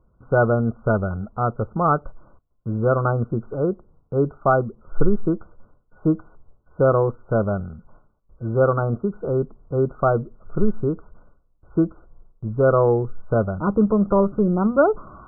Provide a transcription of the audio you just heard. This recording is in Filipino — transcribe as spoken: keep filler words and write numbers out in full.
seven seven at sa Smart zero nine six eight, eight five three six, six zero seven zero nine six eight, eight five three six, six zero seven. Ating pong toll-free number